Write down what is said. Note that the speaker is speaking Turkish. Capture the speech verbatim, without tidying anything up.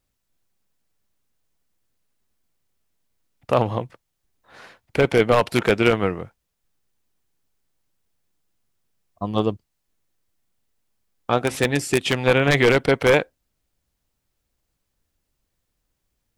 Tamam. Pepe mi Abdülkadir Ömür mü? Anladım. Kanka senin seçimlerine göre Pepe